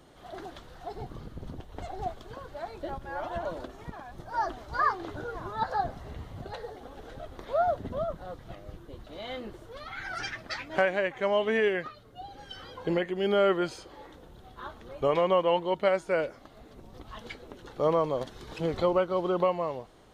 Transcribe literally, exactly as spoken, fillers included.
Hey, hey, come over here. You're making me nervous. No, no, no, don't go past that. No, no, no. Here, go back over there by Mama.